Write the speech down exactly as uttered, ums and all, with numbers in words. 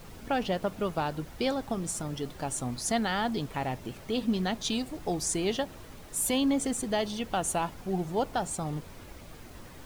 Projeto aprovado pela Comissão de Educação do Senado em caráter terminativo, ou seja, sem necessidade de passar por votação no